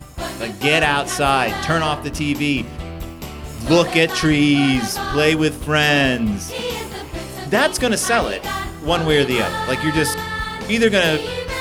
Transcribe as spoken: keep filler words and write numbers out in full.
Like, get outside, turn off the T V, look at trees, play with friends. That's going to sell it one way or the other. Like, you're just either going to